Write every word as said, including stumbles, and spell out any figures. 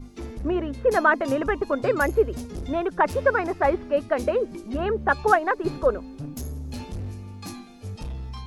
మీరు ఇచ్చిన మాట నిలబెట్టుకుంటే మంచిది. నేను ఖచ్చితమైన సైజ్ కేక్ కంటే ఏం తక్కువైనా తీసుకోను.